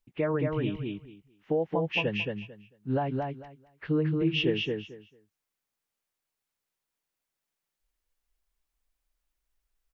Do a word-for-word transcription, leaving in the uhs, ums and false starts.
guaranteed, full function, light, clean dishes.